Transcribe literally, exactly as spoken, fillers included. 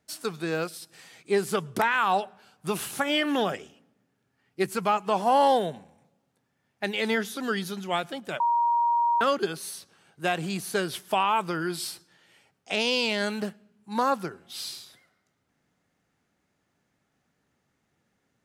rest of this is about the family. It's about the home. And, and here's some reasons why I think that. Notice that he says fathers and mothers.